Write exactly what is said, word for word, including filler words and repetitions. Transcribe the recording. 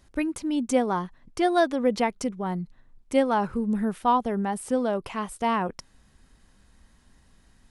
Bring to me Dilla, Dilla the rejected one, Dilla whom her father Masilo cast out.